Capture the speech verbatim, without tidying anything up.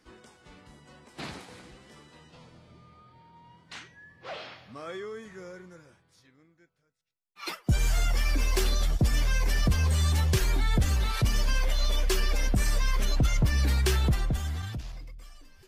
迷いがあるなら自分で立